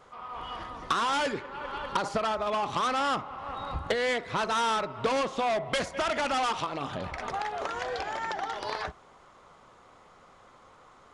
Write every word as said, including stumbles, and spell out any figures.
आज असरा दवाखाना एक हजार दो सौ बिस्तर का दवाखाना है।